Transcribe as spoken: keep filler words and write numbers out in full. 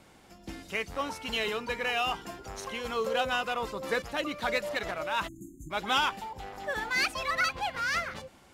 結婚式には呼んでくれよ。地球の裏側だろうと絶対に駆けつけるからな。クマクマ。クマシロだってば。